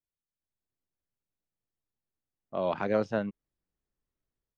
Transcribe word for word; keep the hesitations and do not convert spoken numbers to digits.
اه حاجه مثلا.